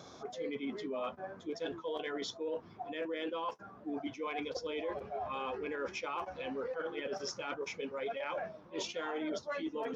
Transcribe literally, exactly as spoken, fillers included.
opportunity to uh, to attend culinary school. And Ed Randolph, who will be joining us later, uh, winner of CHOP, and we're currently at his establishment right now. His charity was to feed local